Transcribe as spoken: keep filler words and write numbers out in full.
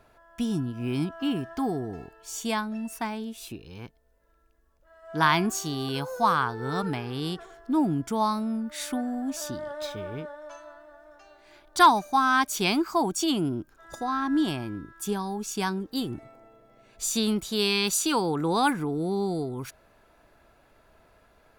鬓云玉度香腮雪。揽起画蛾眉，弄妆梳洗迟。照花前后镜，花面交相映。新贴绣罗襦，